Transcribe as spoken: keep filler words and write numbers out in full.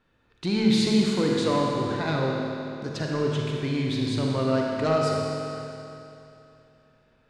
Do you see, for example, how the technology could be used in somewhere like Gaza?